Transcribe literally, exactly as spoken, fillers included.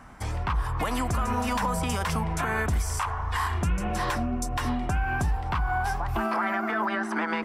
When you come, you gon' see your true purpose. Wind up your waist, me make